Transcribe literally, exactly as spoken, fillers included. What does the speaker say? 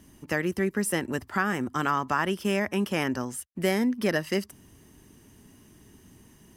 thirty-three percent with Prime on all body care and candles. Then get a fifty